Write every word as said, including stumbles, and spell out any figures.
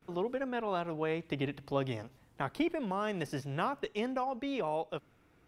a little bit of metal out of the way to get it to plug in. Now keep in mind, this is not the end-all be-all of